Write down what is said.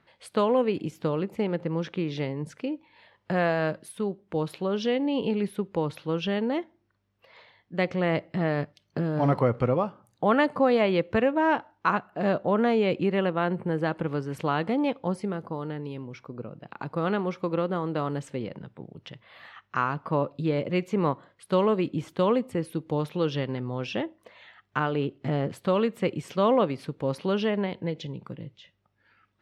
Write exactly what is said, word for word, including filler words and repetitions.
Stolovi i stolice, imate muški i ženski, su posloženi ili su posložene. Dakle, ona koja je prva? Ona koja je prva, a ona je irelevantna zapravo za slaganje, osim ako ona nije muškog roda. Ako je ona muškog roda, onda ona svejedno povuče. A ako je, recimo, stolovi i stolice su posložene, može, ali stolice i stolovi su posložene, neće niko reći.